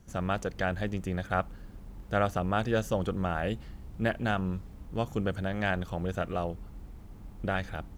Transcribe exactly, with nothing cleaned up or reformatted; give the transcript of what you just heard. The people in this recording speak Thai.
สามารถจัดการให้จริงๆนะครับแต่เราสามารถที่จะส่งจดหมายแนะนำว่าคุณเป็นพนักงานของบริษัทเราได้ครับ